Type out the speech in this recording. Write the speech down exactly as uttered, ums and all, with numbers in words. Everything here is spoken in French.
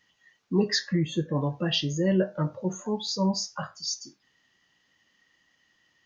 n'exclut cependant pas chez elle un profond sens artistique.